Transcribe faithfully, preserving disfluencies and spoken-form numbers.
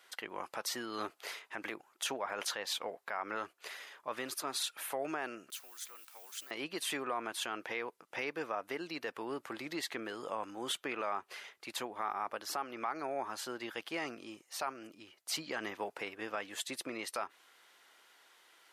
skriver partiet. Han blev tooghalvtreds år gammel. Og Venstres formand, Troels Lund Poulsen, er ikke i tvivl om, at Søren Pape var vældig af både politiske med- og modspillere. De to har arbejdet sammen i mange år, har siddet i regering i, sammen i tierne, hvor Pape var justitsminister.